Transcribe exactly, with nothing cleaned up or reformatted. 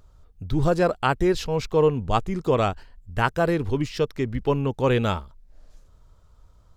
দুহাজার আটের সংস্করণ বাতিল করা ডাকারের ভবিষ্যৎকে বিপন্ন করে না।